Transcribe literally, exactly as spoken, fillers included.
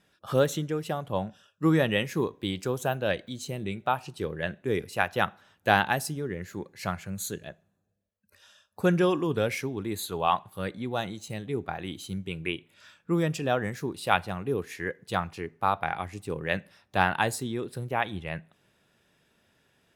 和新周相同，入院人数比周三的一千零八十九人略有下降，但 I C U 人数上升四人。昆州录得十五例死亡和一万一千六百例新病例，入院治疗人数下降六十，降至八百二十九人，但 I C U 增加一人。